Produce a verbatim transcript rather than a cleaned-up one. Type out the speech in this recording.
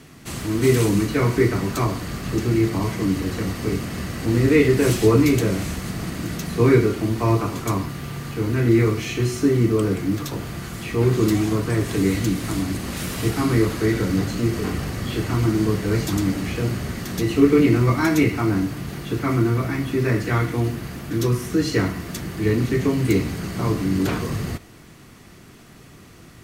我们为了我们教会祷告，求主你保守你的教会。我们也为着在国内的所有的同胞祷告，就那里有十四亿多的人口，求主能够再次怜悯他们，给他们有回转的机会，使他们能够得享永生。也求主你能够安慰他们，使他们能够安居在家中，能够思想人之终点到底如何。